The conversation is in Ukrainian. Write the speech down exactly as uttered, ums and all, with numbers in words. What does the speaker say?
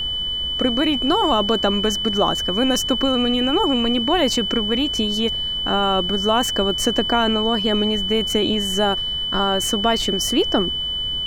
Приберіть ногу або там без будь ласка. Ви наступили мені на ногу, мені боляче, приберіть її, будь ласка. От це така аналогія, мені здається, із собачим світом.